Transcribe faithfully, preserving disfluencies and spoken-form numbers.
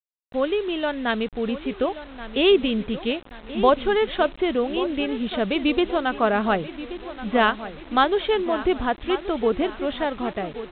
হোলি মিলন নামে পরিচিত এই দিনটিকে বছরের সবচেয়ে রঙিন দিন হিসাবে বিবেচনা করা হয়, যা মানুষের মধ্যে ভ্রাতৃত্ববোধের প্রসার ঘটায়।